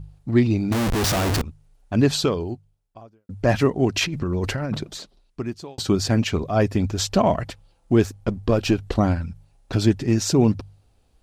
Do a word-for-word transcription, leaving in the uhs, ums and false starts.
really need this item? And if so, are there better or cheaper alternatives? But it's also essential, I think, to start with a budget plan, because it is so important